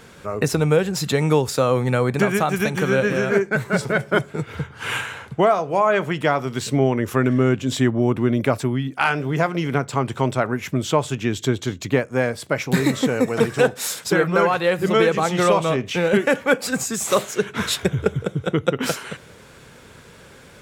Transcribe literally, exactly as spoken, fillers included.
No. It's an emergency jingle, so, you know, we didn't have time to think of it. Yeah. Well, why have we gathered this morning for an emergency award-winning gutter? We, and we haven't even had time to contact Richmond Sausages to, to, to get their special insert where they talk. So we have no idea if it'll be a banger sausage. or not. Yeah. Emergency sausage.